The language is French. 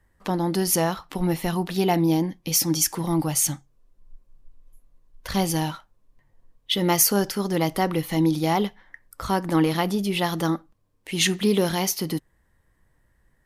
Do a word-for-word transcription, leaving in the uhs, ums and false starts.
pendant deux heures pour me faire oublier la mienne et son discours angoissant. treize heures. Je m'assois autour de la table familiale, croque dans les radis du jardin, puis j'oublie le reste de